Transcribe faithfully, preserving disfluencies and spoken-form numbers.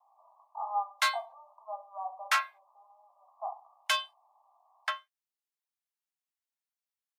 Um, at least when you are done using the set.